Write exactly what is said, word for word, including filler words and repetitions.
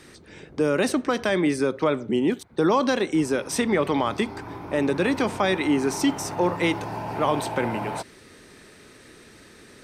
The resupply time is uh, twelve minutes, the loader is uh, semi-automatic, and the rate of fire is six or eight rounds per minute.